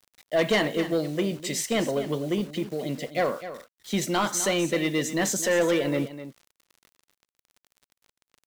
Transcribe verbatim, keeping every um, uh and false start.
again, it will lead to scandal. It will lead people into error. He's not saying that it is necessarily an